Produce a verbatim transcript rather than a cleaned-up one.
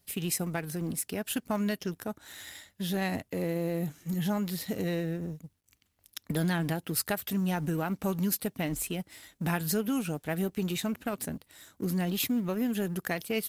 W chwili są bardzo niskie. Ja przypomnę tylko, że y, rząd y, Donalda Tuska, w którym ja byłam, podniósł te pensje bardzo dużo, prawie o pięćdziesiąt procent. Uznaliśmy bowiem, że edukacja jest